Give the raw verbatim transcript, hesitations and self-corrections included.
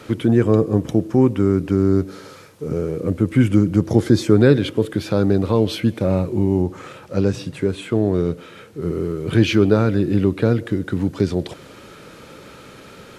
Je peux tenir un, un propos de, de euh, un peu plus de, de professionnel, et je pense que ça amènera ensuite à, au, à la situation euh, euh, régionale et, et locale que, que vous présenterez.